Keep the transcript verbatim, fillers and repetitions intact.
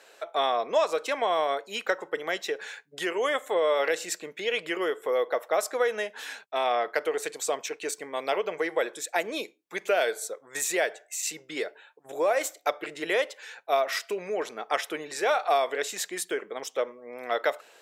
Ну а затем, и, как вы понимаете, героев Российской империи, героев Кавказской войны, которые с этим самым черкесским народом воевали. То есть они пытаются взять себе власть, определять, что можно, а что нельзя в российской истории. Потому что Кавказ